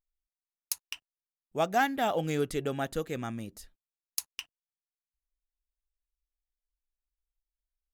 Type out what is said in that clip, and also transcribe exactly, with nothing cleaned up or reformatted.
Waganda ong'eyo tedo matoke mamit.